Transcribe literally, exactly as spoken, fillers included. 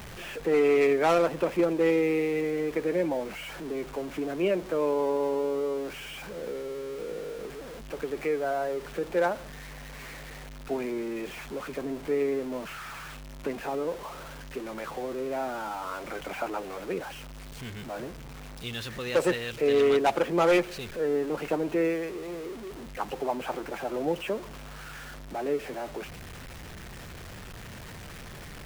eh, dada la situación de, que tenemos de confinamientos, eh, toques de queda, etcétera, pues lógicamente hemos pensado que lo mejor era retrasarla unos días, uh-huh. ¿vale? Y no se podía Entonces, hacer... Eh, la próxima vez, sí. eh, lógicamente, eh, tampoco vamos a retrasarlo mucho, ¿vale? Será cuestión